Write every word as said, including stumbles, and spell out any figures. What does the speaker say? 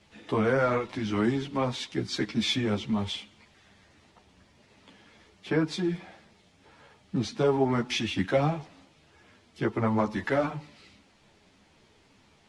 το air της ζωής μας και της Εκκλησίας μας. Και έτσι νηστεύουμε ψυχικά και πνευματικά